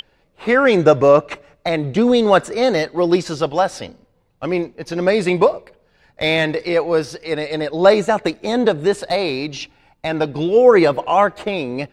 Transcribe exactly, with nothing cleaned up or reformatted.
Hearing the book and doing what's in it releases a blessing. I mean, it's an amazing book. And it was, and it lays out the end of this age and the glory of our King